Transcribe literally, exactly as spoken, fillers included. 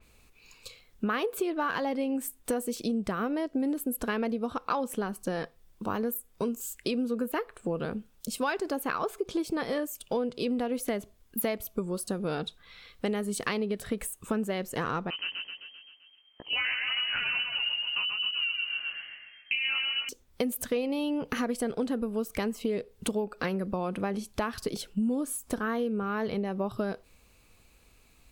Mein Ziel war allerdings, dass ich ihn damit mindestens dreimal die Woche auslaste, weil es uns eben so gesagt wurde. Ich wollte, dass er ausgeglichener ist und eben dadurch selbst, selbstbewusster wird, wenn er sich einige Tricks von selbst erarbeitet. Ins Training habe ich dann unterbewusst ganz viel Druck eingebaut, weil ich dachte, ich muss dreimal in der Woche